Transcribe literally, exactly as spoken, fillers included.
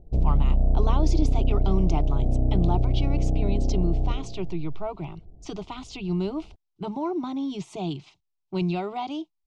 format allows you to set your own deadlines and leverage your experience to move faster through your program. So the faster you move, the more money you save. When you're ready,